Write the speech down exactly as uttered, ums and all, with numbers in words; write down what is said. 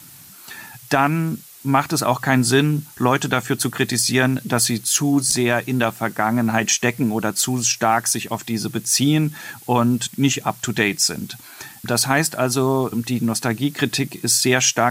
dann macht es auch keinen Sinn, Leute dafür zu kritisieren, dass sie zu sehr in der Vergangenheit stecken oder zu stark sich auf diese beziehen und nicht up-to-date sind. Das heißt also, die Nostalgiekritik ist sehr stark